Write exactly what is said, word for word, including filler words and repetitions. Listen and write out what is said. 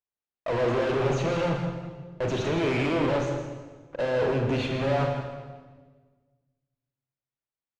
Aber so, also was ich meine, als du Strenge gegeben hast äh, und dich mehr